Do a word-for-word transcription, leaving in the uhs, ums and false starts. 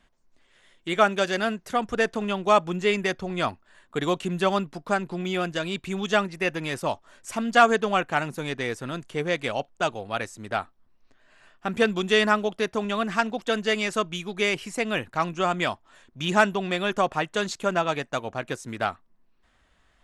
이간 과제는 트럼프 대통령과 문재인 대통령, 그리고 김정은 북한 국무위원장이 비무장지대 등에서 삼자 회동할 가능성에 대해서는 계획에 없다고 말했습니다. 한편 문재인 한국 대통령은 한국전쟁에서 미국의 희생을 강조하며 미한 동맹을 더 발전시켜 나가겠다고 밝혔습니다.